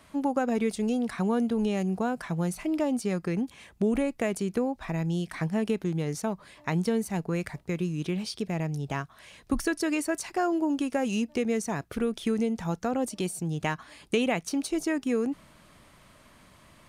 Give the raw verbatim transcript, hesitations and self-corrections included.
홍보가 발효 중인 강원 동해안과 강원 산간 지역은 모레까지도 바람이 강하게 불면서 안전사고에 각별히 유의를 하시기 바랍니다. 북서쪽에서 차가운 공기가 유입되면서 앞으로 기온은 더 떨어지겠습니다. 내일 아침 최저 기온